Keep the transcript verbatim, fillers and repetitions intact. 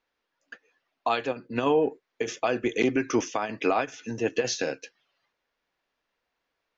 I don't know if I'll be able to find life in the desert.